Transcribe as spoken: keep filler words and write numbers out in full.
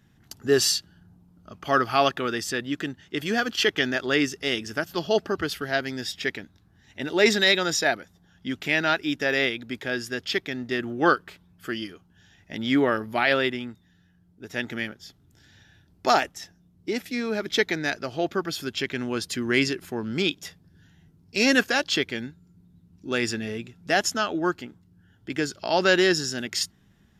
this uh, part of halakha where they said, you can, if you have a chicken that lays eggs, if that's the whole purpose for having this chicken, and it lays an egg on the Sabbath, you cannot eat that egg because the chicken did work for you, and you are violating the Ten Commandments. But if you have a chicken that the whole purpose for the chicken was to raise it for meat, and if that chicken lays an egg, that's not working, because all that is is an ex